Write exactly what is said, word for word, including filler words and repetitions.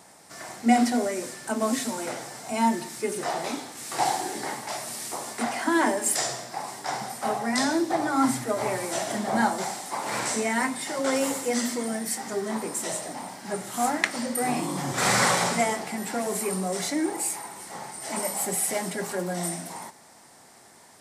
mentally, emotionally, and physically, because around the nostril area in the mouth, we actually influence the limbic system, the part of the brain that controls the emotions, and it's the center for learning.